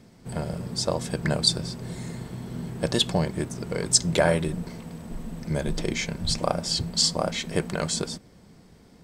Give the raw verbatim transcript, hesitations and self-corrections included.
uh, self-hypnosis. At this point, it's, it's guided meditation slash, slash hypnosis.